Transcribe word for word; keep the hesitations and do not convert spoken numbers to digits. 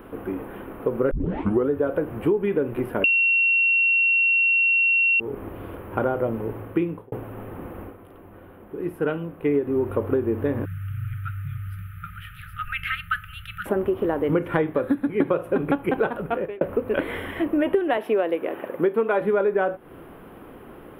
होती है। तो ब्रश बोले जहाँ तक जो भी रंग की साड़ी हो, हरा रंग हो, पिंक हो, तो इस रंग के यदि वो कपड़े देते हैं, मिठाई पत्नी की पसंद की खिला दे, मिठाई पत्नी की पसंद की खिला दे। मिथुन राशि वाले क्या करें? मिथुन राशि वाले जात